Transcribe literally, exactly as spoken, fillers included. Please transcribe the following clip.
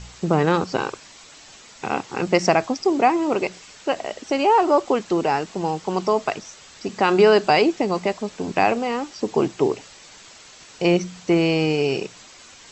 Bueno, o sea, a, a empezar a acostumbrarme porque eh, sería algo cultural, como, como todo país. Si cambio de país, tengo que acostumbrarme a su cultura. Este,